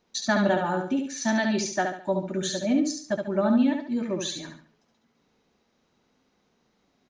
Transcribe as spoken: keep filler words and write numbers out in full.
Estambre bàltic s'han allistat com procedents de Polònia i Rússia.